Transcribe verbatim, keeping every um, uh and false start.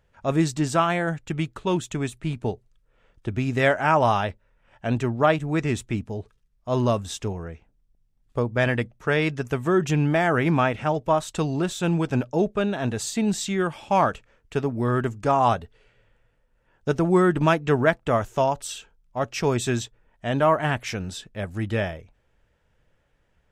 of his desire to be close to his people, to be their ally, and to write with his people a love story. Pope Benedict prayed that the Virgin Mary might help us to listen with an open and a sincere heart to the Word of God, that the Word might direct our thoughts, our choices, and our actions every day.